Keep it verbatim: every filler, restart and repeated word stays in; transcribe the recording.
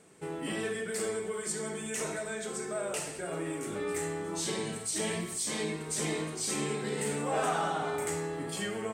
Ieri prendendo provisioni da Caneggio si va a Caril. Chip, chip, chip, chip, chip,